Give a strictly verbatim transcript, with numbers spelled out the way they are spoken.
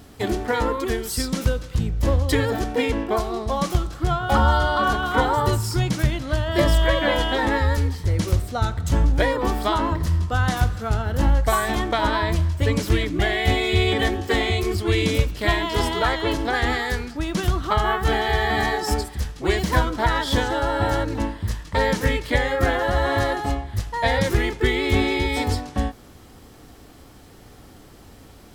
In produce to the people, to the people, all across, all across this great, great land, this great, great land. They will flock to, they will flock, buy our products, buy and buy things we've made and things we can, just like we planned. We will harvest with compassion every carrot, every beet.